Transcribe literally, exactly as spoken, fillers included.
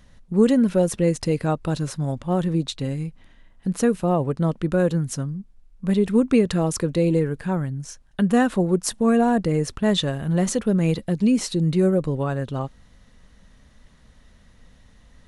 would in the first place take up but a small part of each day, and so far would not be burdensome, but it would be a task of daily recurrence, and therefore would spoil our day's pleasure unless it were made at least endurable while it lasted.